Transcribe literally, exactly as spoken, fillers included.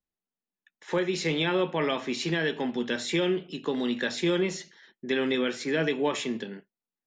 Fue diseñado por la Oficina de Computación y Comunicaciones de la Universidad de Washington.